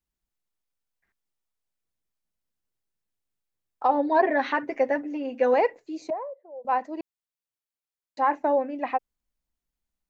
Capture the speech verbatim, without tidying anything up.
اه مرة حد كتب لي جواب فيه شعر وبعتولي، مش عارفة هو مين لحد.